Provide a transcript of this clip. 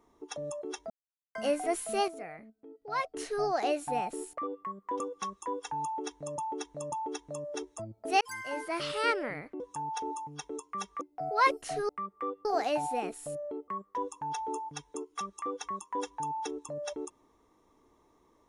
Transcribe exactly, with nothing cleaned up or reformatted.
is a scissor. What tool is this? This is a hammer. What tool is this?